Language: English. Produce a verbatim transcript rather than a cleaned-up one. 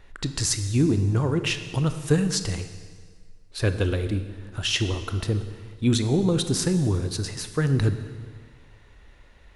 to, to see you in Norwich on a Thursday," said the lady as she welcomed him, using almost the same words as his friend had.